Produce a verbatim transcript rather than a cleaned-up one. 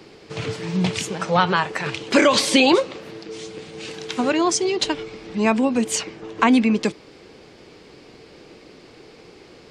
Klamárka. Prosím? Hovorilo si niečo? Ja vôbec. Ani by mi to